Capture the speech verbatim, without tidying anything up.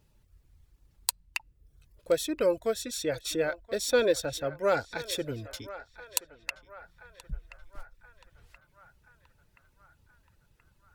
Kwasi Dɔnkɔ sisi akyea esane sasabro a akye no nti.